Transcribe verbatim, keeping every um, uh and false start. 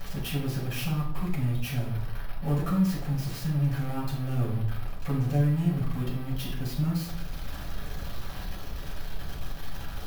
that she was of a sharp, quick nature, or the consequence of sending her out alone from the very neighbourhood in which it was most